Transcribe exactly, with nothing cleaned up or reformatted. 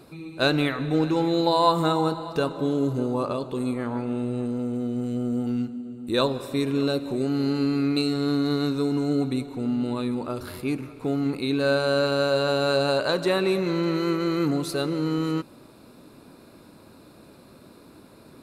أن اعبدوا الله واتقوه وأطيعون يغفر لكم من ذنوبكم ويؤخركم إلى أجل مسمى